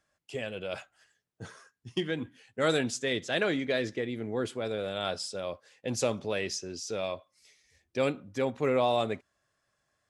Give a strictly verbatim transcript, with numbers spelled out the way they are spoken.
Canada, even northern states. I know you guys get even worse weather than us. So in some places, so don't, don't put it all on the